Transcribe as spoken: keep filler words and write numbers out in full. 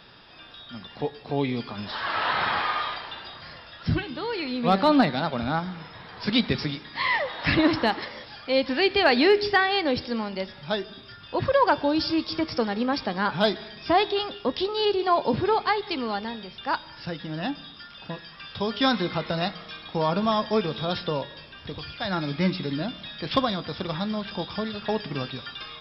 なんかここういう感じ。それどういう意味？わかんないかなこれな。次行って次。わかりました。えー、続いては結城さんへの質問です。はい。お風呂が恋しい季節となりましたが、はい、最近お気に入りのお風呂アイテムは何ですか？最近はね、この東急アンズで買ったね、こうアロマオイルを垂らすと、でこう機械のあの電池でね、でそばによってそれが反応してこう香りが香ってくるわけよ。